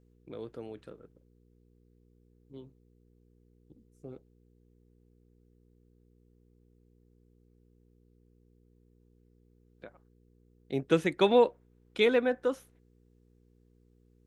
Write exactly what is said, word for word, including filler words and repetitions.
Me gustó mucho. Mm. Mm. Claro. Entonces, ¿cómo, qué elementos